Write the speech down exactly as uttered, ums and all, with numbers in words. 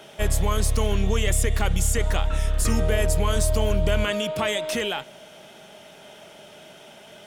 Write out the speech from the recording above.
Beds, one stone, where you sick, I be sicker. Two beds, one stone, Ben Mani Pirate Killer.